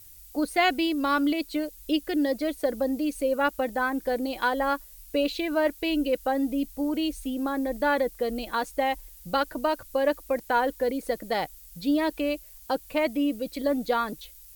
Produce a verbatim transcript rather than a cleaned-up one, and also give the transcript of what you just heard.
कुसै बी मामले च इक नजर सरबंधी सेवा प्रदान करने आह्‌ला पेशेवर भेंगेपन दी पूरी सीमा निर्धारत करने आस्तै बक्ख बक्ख परख पड़ताल करी सकदा ऐ, जि'यां के अक्खै दी विचलन जांच।